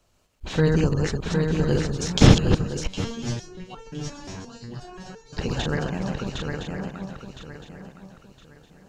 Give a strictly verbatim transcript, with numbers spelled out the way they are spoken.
For the illusion, for the illusion's key. Picture right now, picture right now, picture right now.